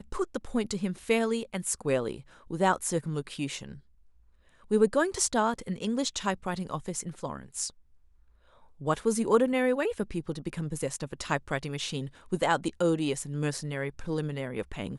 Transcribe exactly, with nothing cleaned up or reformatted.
I put the point to him fairly and squarely, without circumlocution. We were going to start an English typewriting office in Florence. What was the ordinary way for people to become possessed of a typewriting machine without the odious and mercenary preliminary of paying